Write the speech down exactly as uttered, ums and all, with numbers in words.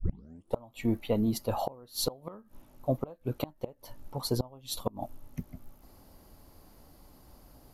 Le talentueux pianiste Horace Silver complète le quintet pour ces enregistrements.